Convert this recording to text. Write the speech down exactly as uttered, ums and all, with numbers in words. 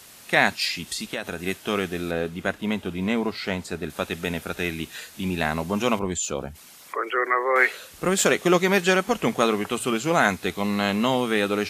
Cacci, psichiatra, direttore del Dipartimento di Neuroscienze del Fate Bene Fratelli di Milano. Buongiorno professore. Buongiorno a voi. Professore, quello che emerge dal rapporto è un quadro piuttosto desolante, con nove adolescenti